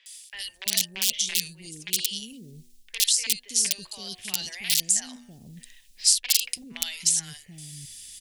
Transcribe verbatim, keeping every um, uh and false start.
And what issue with me pursued the so-called Father Anselm? Speak, my son.